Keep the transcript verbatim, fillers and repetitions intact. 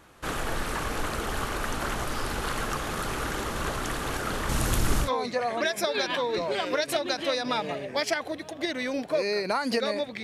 Uretse ho gatoya uretse ho gatoya mama washaka kubwira uyu mukobwa eh nanjye